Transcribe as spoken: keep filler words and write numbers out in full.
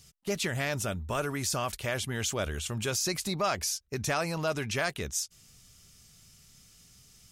Get your hands on buttery soft cashmere sweaters from just sixty bucks, Italian leather jackets,